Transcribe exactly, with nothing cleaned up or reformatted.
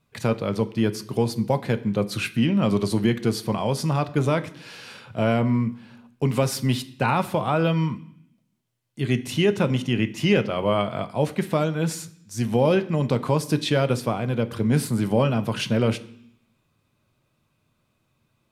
hat, als ob die jetzt großen Bock hätten, da zu spielen. Also das, so wirkt es von außen, hart gesagt. Ähm, und was mich da vor allem irritiert hat, nicht irritiert, aber äh, aufgefallen ist, sie wollten unter Kostic, ja, das war eine der Prämissen, sie wollen einfach schneller